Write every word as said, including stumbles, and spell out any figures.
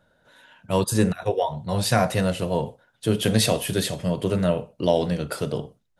然后自己拿个网，然后夏天的时候，就整个小区的小朋友都在那儿捞那个蝌蚪。